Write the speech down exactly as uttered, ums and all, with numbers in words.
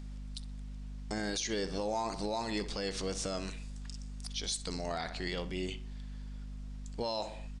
And it's really the long the longer you play with them, just the more accurate you'll be. Well,